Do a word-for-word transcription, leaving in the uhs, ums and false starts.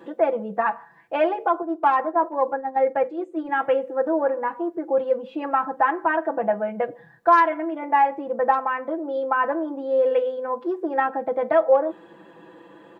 தெரிவித்தார். எல்லை பகுதி பாதுகாப்பு ஒப்பந்தங்கள் பற்றி சீனா பேசுவது ஒரு நகைப்புக்குரிய விஷயமாகத்தான் பார்க்கப்பட வேண்டும். காரணம், இரண்டாயிரத்தி இருபதாம் ஆண்டு மே மாதம் இந்திய எல்லையை நோக்கி சீனா கிட்டத்தட்ட ஒரு